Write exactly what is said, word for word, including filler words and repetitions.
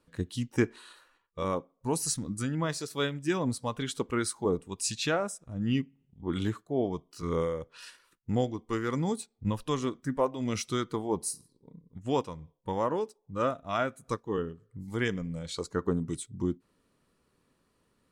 какие-то... Просто занимайся своим делом, смотри, что происходит. Вот сейчас они легко вот могут повернуть, но в то же ты подумаешь, что это вот, вот он, поворот, да, а это такое временное сейчас какой-нибудь будет